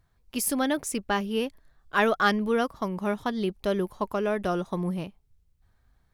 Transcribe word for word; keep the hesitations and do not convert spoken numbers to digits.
কিছুমানক চিপাহীয়ে আৰু আনবোৰক সংঘৰ্ষত লিপ্ত লোকসকলৰ দলসমূহে